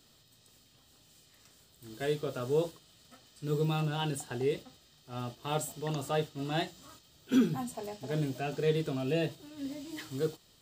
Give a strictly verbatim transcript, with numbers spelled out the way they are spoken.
गाई कथा बोक नुगुमान आने साले फार्स बनो साइफ नुनाय गनिं ता रेडी तो नाले